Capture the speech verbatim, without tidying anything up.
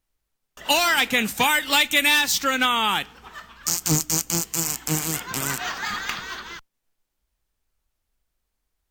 Or I can fart like an astronaut.